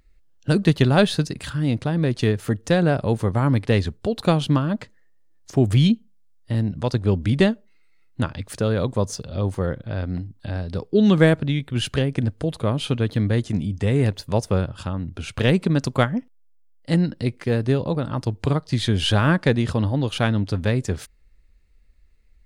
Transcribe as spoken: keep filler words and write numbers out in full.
Leuk dat je luistert. Ik ga je een klein beetje vertellen over waarom ik deze podcast maak, voor wie en wat ik wil bieden. Nou, ik vertel je ook wat over um, uh, de onderwerpen die ik bespreek in de podcast, zodat je een beetje een idee hebt wat we gaan bespreken met elkaar. En ik uh, deel ook een aantal praktische zaken die gewoon handig zijn om te weten.